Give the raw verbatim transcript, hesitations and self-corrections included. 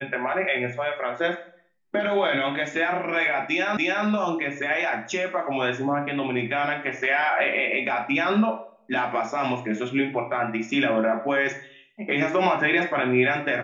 en eso de francés. Pero bueno, aunque sea regateando, aunque sea a chepa, como decimos aquí en Dominicana, que sea eh, eh, gateando, la pasamos, que eso es lo importante. Y sí, la verdad, pues, esas dos materias para mí eran